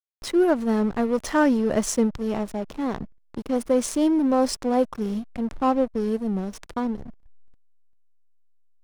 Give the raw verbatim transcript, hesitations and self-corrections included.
Two of them I will tell you as simply as I can, because they seem the most likely and probably the most common.